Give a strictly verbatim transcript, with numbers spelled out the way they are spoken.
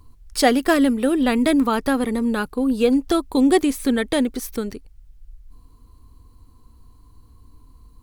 చలికాలంలో లండన్ వాతావరణం నాకు ఎంతో కుంగదీస్తున్నట్టు అనిపిస్తుంది.